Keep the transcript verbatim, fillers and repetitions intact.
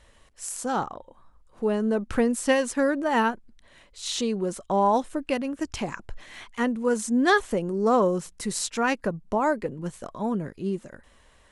So, when the princess heard that, she was all for getting the tap, and was nothing loath to strike a bargain with the owner either.